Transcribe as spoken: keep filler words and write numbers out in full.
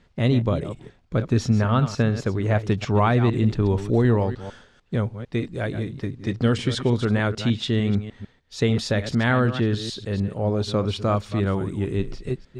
anybody. But this nonsense that we have to drive it into a four-year-old, you know, the, uh, the, the nursery schools are now teaching same-sex marriages and all this other stuff. You know, it, it